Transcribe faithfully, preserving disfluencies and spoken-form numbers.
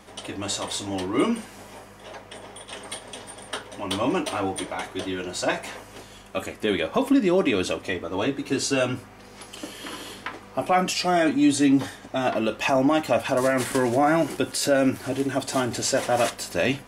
give myself some more room. One moment, I will be back with you in a sec. Okay, there we go. Hopefully the audio is okay, by the way, because um, I plan to try out using uh, a lapel mic I've had around for a while, but um, I didn't have time to set that up today.